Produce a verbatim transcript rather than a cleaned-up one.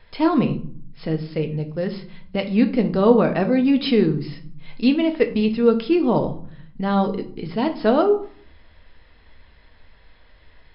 "Tell me," says Saint Nicholas, "that you can go wherever you choose, even if it be through a keyhole. Now, is that so?"